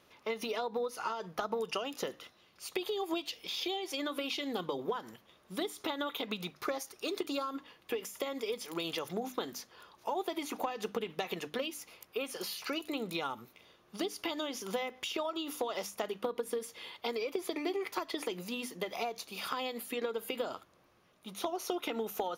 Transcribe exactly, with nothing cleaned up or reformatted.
and the elbows are double jointed. Speaking of which, here is innovation number one. This panel can be depressed into the arm to extend its range of movement. All that is required to put it back into place is straightening the arm. This panel is there purely for aesthetic purposes, and it is the little touches like these that add to the high-end feel of the figure. The torso can move forward